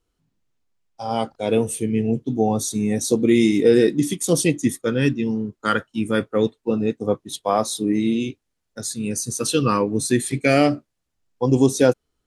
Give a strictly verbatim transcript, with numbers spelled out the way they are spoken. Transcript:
Ah, cara, é um filme muito bom, assim, é sobre, é de ficção científica, né, de um cara que vai para outro planeta, vai para o espaço e, assim, é sensacional. Você fica, quando você